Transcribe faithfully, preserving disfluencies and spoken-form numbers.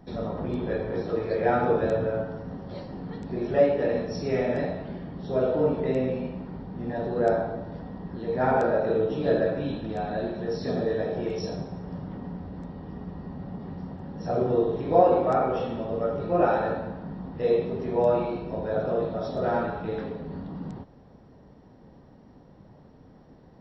Sono qui per questo vicariato per riflettere insieme su alcuni temi di natura legata alla teologia, alla Bibbia, alla riflessione della Chiesa. Saluto tutti voi, parroci in modo particolare, e tutti voi operatori pastorali che